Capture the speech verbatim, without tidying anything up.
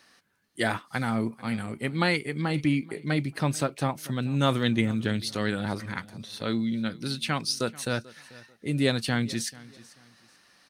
Yeah, I know, I know. It may it may be it may be concept art from another Indiana Jones story that hasn't happened. So, you know, there's a chance that uh, Indiana Jones is